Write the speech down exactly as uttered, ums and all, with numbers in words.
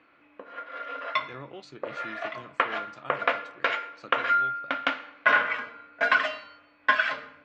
There are also issues that don't fall into either category, such as warfare.